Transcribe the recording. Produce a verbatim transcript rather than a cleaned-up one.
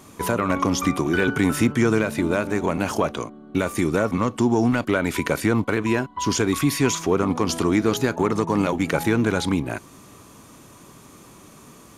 Empezaron a constituir el principio de la ciudad de Guanajuato. La ciudad no tuvo una planificación previa, sus edificios fueron construidos de acuerdo con la ubicación de las minas.